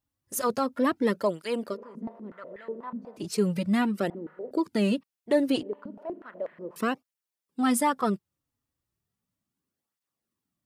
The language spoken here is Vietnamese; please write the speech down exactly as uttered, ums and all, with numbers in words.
Giauto Club là cổng game có thời gian hoạt động lâu năm trên thị trường Việt Nam và đủ vũ quốc tế, đơn vị được cấp phép hoạt động hợp pháp. Ngoài ra còn